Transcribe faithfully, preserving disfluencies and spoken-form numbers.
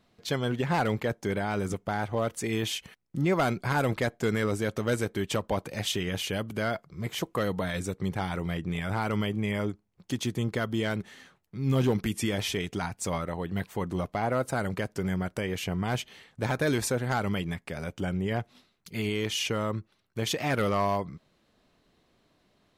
mert ugye három kettőre áll ez a párharc, és nyilván három kettőnél azért a vezető csapat esélyesebb, de még sokkal jobb a helyzet, mint három egynél. három egynél kicsit inkább ilyen nagyon pici esélyt látsz arra, hogy megfordul a párharc, három kettőnél már teljesen más, de hát először három egynek kellett lennie, és, de és erről a